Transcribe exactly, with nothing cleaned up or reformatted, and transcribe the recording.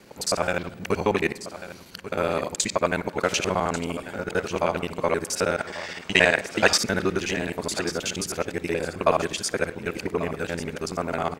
obsahem dohody o případném pokračování dodržování koalice je jasné nedodržení konsolidační strategie vlády České republiky pro mě to znamená